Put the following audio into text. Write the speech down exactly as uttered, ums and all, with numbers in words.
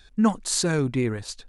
Not so, dearest.